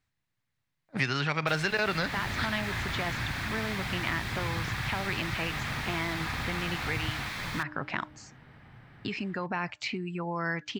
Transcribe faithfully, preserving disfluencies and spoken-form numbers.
A vida do jovem brasileiro, né? That's when I would suggest really looking at those calorie intakes and the nitty-gritty macro counts. You can go back to your T